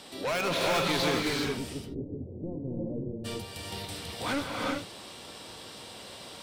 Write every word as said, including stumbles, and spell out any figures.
Why the fuck is it? Why the fuck?